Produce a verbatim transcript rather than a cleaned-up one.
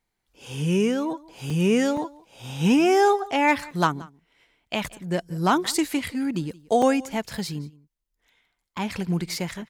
heel, heel, heel erg lang. Echt de langste figuur die je ooit hebt gezien. Eigenlijk moet ik zeggen,